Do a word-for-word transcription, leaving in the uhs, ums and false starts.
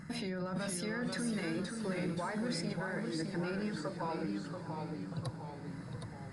Lavoisier Tuinei played wide receiver in the Canadian Football League.